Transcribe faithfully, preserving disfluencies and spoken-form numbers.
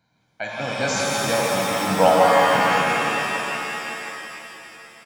I know just yell wrong.